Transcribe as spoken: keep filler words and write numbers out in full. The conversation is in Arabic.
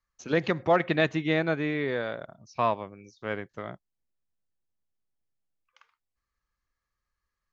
بس لينكن بارك انها تيجي هنا دي صعبة بالنسبة لي. تمام.